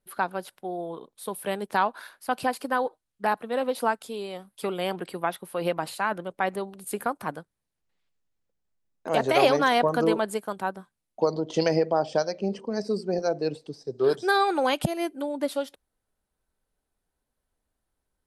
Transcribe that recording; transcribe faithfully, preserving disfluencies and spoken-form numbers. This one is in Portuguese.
ficava, tipo, sofrendo e tal. Só que acho que da, da primeira vez lá que, que eu lembro que o Vasco foi rebaixado, meu pai deu uma desencantada. E Não, até eu, na geralmente época, dei uma quando, desencantada. quando o time é rebaixado é que a gente conhece os verdadeiros torcedores. Não, não é que ele não deixou de